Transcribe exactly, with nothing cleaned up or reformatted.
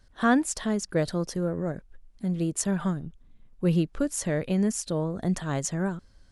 Hans ties Gretel to a rope and leads her home, where he puts her in the stall and ties her up.